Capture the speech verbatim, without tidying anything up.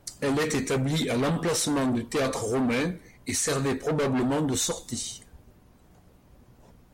Elle est établie à l'emplacement du théâtre romain et servait probablement de sortie.